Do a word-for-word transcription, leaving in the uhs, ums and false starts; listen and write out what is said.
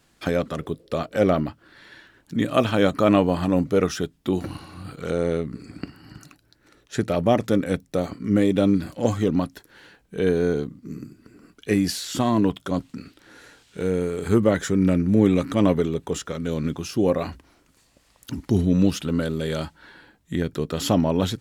Haja tarkoittaa elämä. Niin Al-Haja-kanavahan on perustettu ö, sitä varten, että meidän ohjelmat ö, ei saanutkaan ö, hyväksynnän muilla kanavilla, koska ne on niin kuin suora puhu muslimeille ja, ja tuota, samalla